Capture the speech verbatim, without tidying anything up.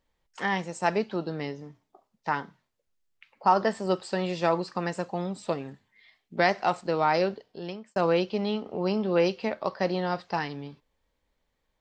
Ai, você sabe tudo mesmo. Tá. Qual dessas opções de jogos começa com um sonho? Breath of the Wild, Link's Awakening, Wind Waker, Ocarina of Time?